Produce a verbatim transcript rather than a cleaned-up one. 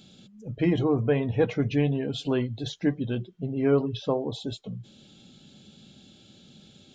appear to have been heterogeneously distributed in the early Solar System.